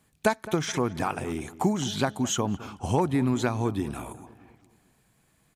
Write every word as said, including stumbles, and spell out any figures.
Tak to šlo ďalej, kus za kusom, hodinu za hodinou.